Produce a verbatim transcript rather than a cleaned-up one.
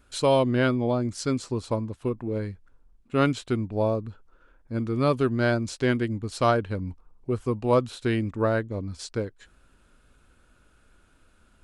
saw a man lying senseless on the footway, drenched in blood, and another man standing beside him with a blood-stained rag on a stick.